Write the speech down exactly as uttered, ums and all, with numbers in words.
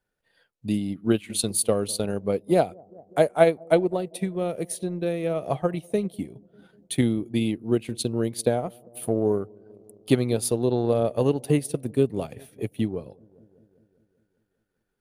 the Richardson Stars Center. But yeah, I, I, I would like to uh, extend a, a hearty thank you to the Richardson rink staff for giving us a little uh, a little taste of the good life, if you will.